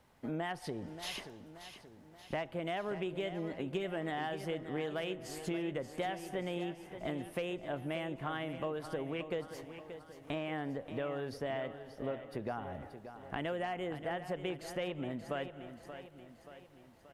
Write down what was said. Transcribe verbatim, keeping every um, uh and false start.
message that can ever be given, given as it relates to the destiny and fate of mankind, both the wicked and those that look to God. I know that is that's a big statement, but